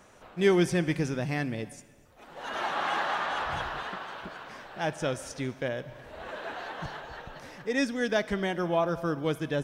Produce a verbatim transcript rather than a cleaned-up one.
Knew it was him because of the Handmaids. That's so stupid. It is weird that Commander Waterford was the designated